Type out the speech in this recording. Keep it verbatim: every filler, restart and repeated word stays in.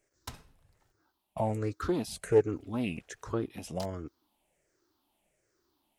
Only Chris couldn't wait quite as long.